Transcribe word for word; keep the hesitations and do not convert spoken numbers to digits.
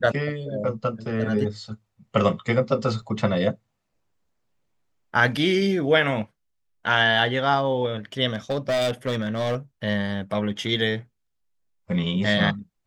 ¿Qué Cantante. cantantes, perdón, qué cantantes se escuchan allá? Aquí, bueno, ha, ha llegado el Cris M J, el Floyd Menor, eh, Pablo Chile, eh, Buenísima.